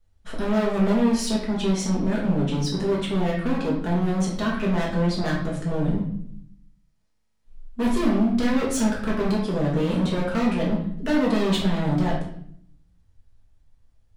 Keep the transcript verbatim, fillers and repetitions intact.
among the many circumjacent mountain ridges with which we are acquainted by means of Doctor Matlower's map of the moon. Within, Derrit sunk perpendicularly into a cauldron about a Danish mile in depth.